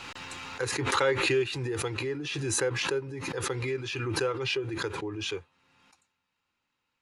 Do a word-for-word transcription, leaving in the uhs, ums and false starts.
Es gibt drei Kirchen, die evangelische, die selbstständig evangelische, lutherische und die katholische.